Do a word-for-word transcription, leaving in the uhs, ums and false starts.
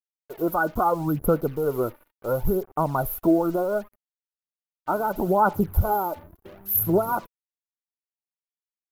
if I probably took a bit of a, a hit on my score there, I got to watch a cat slap